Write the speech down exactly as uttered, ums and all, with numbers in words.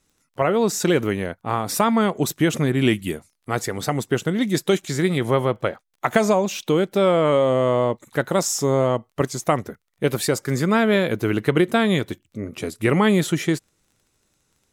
провел исследование «Самая успешная религия» на тему «Самая успешная религия с точки зрения вэ вэ пэ». Оказалось, что это как раз протестанты. Это вся Скандинавия, это Великобритания, это часть Германии существенно.